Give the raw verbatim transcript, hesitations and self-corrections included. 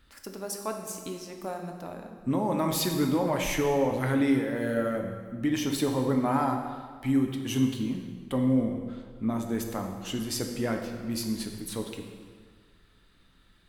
Хто до вас ходить і з якою метою? Ну, нам всім відомо, що взагалі е, більше всього вина п'ють жінки, тому у нас десь там шістдесят п'ять - вісімдесят відсотків